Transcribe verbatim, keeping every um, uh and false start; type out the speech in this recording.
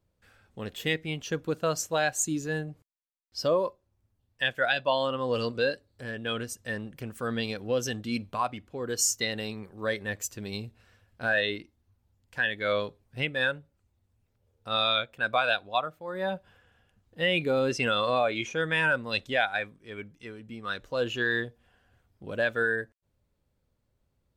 won a championship with us last season. So after eyeballing him a little bit and notice and confirming it was indeed Bobby Portis standing right next to me, I kind of go, hey man, uh, can I buy that water for you? And he goes, you know, oh, you sure, man? I'm like, yeah, I, it would, it would be my pleasure, whatever.